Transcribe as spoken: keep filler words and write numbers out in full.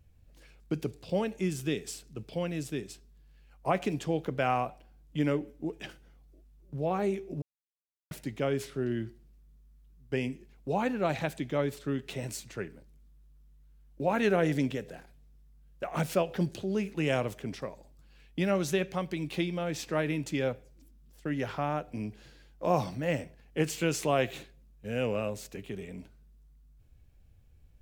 But the point is this, the point is this. I can talk about, you know, why, why did I have to go through being, why did I have to go through cancer treatment? Why did I even get that? I felt completely out of control. You know, I was there pumping chemo straight into your, through your heart, and oh man, it's just like, yeah, well, stick it in.